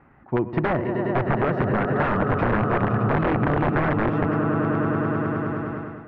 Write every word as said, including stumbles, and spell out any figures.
Quote today at progressive dot com.